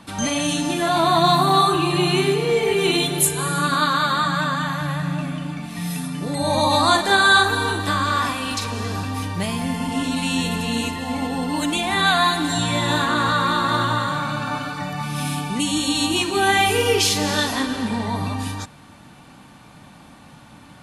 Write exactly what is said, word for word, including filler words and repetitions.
没有云彩，我等待着美丽姑娘呀，你为什么